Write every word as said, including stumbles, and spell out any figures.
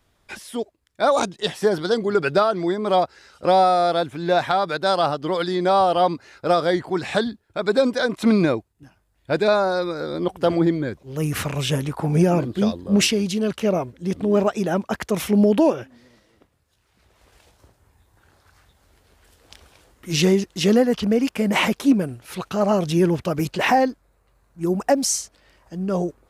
حسوا واحد الاحساس بعدا نقولوا بعدا المهم راه راه راه الفلاحه بعدا راه هضروا علينا راه راه غيكون حل بعدا نتمناو. هذا نقطة مهمة. الله يفرج عليكم يا ربي. مشاهدينا الكرام لتنوير الرأي العام أكثر في الموضوع، جلالة الملك كان حكيما في القرار ديالو بطبيعة الحال يوم أمس أنه